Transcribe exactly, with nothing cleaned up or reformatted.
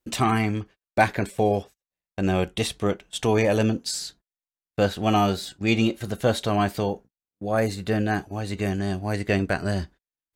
time, back and forth, and there were disparate story elements. First, when I was reading it for the first time, I thought, why is he doing that? Why is he going there? Why is he going back there?